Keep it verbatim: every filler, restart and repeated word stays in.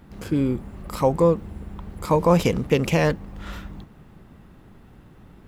คือเขาก็เขาก็เห็นเป็นแค่